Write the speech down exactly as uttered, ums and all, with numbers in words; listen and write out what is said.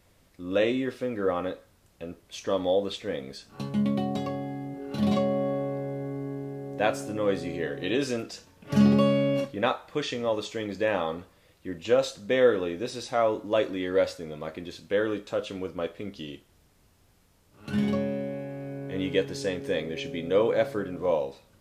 lay your finger on it and strum all the strings. That's the noise you hear. It isn't, you're not pushing all the strings down, you're just barely, this is how lightly you're resting them. I can just barely touch them with my pinky. And you get the same thing. There should be no effort involved.